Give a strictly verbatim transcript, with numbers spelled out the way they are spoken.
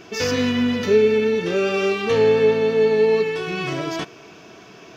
Sing to the Lord.